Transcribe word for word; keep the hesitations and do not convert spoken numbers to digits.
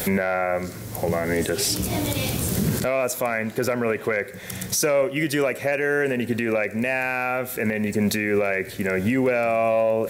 And, um, hold on, let me just, oh, that's fine, because I'm really quick. So you could do like header, and then you could do like nav, and then you can do like, you know, U L,